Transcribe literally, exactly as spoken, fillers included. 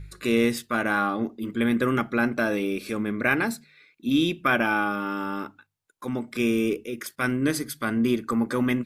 que es para u- implementar una planta de geomembranas y para como que expandir, no es expandir, como que aumentar